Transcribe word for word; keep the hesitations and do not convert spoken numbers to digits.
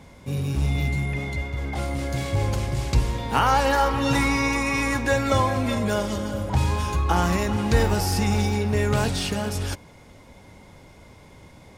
I have lived long enough. I have never seen a righteous